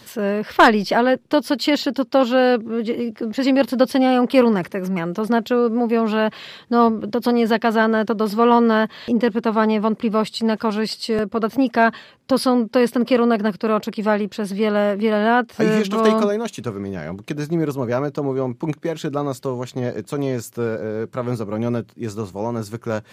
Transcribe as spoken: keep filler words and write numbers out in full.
chwalić, ale to, co cieszy, to to, że przedsiębiorcy doceniają kierunek tych zmian. To znaczy mówią, że no, to, co nie zakazane, to dozwolone, interpretowanie wątpliwości na korzyść podatnika, to, są, to jest ten kierunek, na który oczekiwali przez wiele, wiele lat. A ich jeszcze bo... w tej kolejności to wymieniają, bo kiedy z nimi rozmawiamy, to mówią, punkt pierwszy dla nas to właśnie, co nie jest prawem zabronione, jest dozwolone, zwykle